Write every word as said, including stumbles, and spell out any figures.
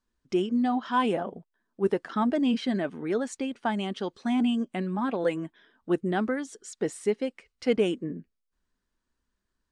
Dayton, Ohio, with a combination of real estate financial planning and modeling with numbers specific to Dayton.